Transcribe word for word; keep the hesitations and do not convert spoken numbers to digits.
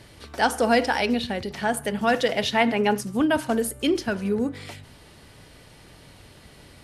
dass du heute eingeschaltet hast, denn heute erscheint ein ganz wundervolles Interview